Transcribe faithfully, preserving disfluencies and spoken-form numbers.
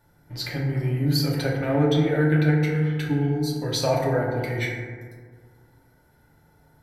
It can be the use of technology, architecture, tools, or software application.